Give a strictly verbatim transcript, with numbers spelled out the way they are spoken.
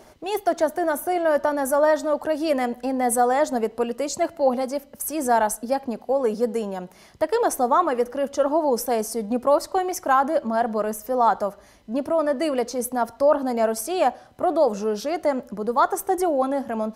Місто – частина сильної та незалежної України. І незалежно від політичних поглядів, всі зараз, як ніколи, єдині. Такими словами відкрив чергову сесію Дніпровської міськради мер Борис Філатов. Дніпро, не дивлячись на вторгнення Росії, продовжує жити, будувати стадіони, ремонтувати